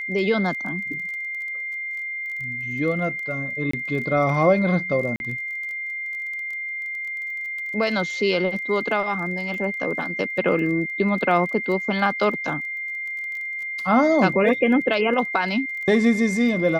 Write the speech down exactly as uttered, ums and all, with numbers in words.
de Jonathan. Jonathan, el que trabajaba en el restaurante. Bueno, sí, él estuvo trabajando en el restaurante, pero el último trabajo que tuvo fue en la torta. Ah, ¿te acuerdas okay. que nos traía los panes? Sí, sí, sí, sí, el de la